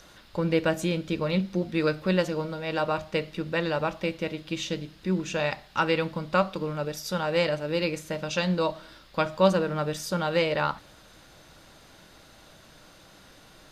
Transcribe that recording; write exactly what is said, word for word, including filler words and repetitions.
con dei pazienti, con il pubblico, e quella secondo me è la parte più bella, la parte che ti arricchisce di più, cioè avere un contatto con una persona vera, sapere che stai facendo qualcosa per una persona vera.